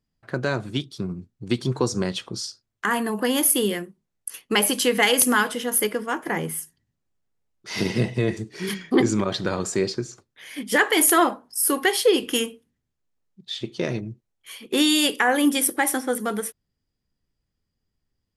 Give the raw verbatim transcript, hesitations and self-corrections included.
Marca da Viking, Viking Cosméticos. Ai, não conhecia. Mas se tiver esmalte, eu já sei que eu vou atrás. Esmalte da Rosechas. Já pensou? Super chique. Chiquérrimo. E, além disso, quais são suas bandas?